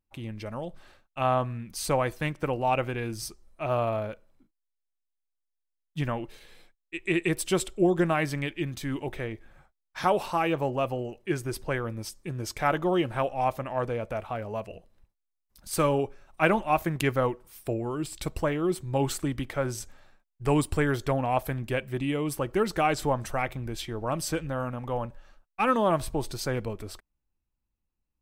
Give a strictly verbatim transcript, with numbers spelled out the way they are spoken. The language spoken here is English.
hockey in general. Um, so I think that a lot of it is, uh, you know, it, it's just organizing it into, okay, how high of a level is this player in this in this category, and how often are they at that high a level? So I don't often give out fours to players, mostly because those players don't often get videos. Like, there's guys who I'm tracking this year where I'm sitting there and I'm going, I don't know what I'm supposed to say about this guy.